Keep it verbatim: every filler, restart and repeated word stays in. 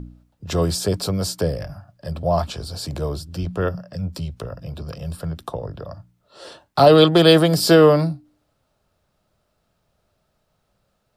Joy sits on the stair and watches as he goes deeper and deeper into the infinite corridor. I will be leaving soon.